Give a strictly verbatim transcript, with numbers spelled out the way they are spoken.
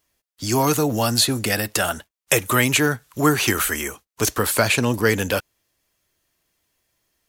You're the ones who get it done. At Grainger, we're here for you with professional-grade industrial